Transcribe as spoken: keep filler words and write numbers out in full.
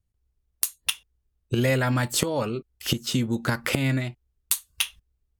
Lela macol kicibo kakene.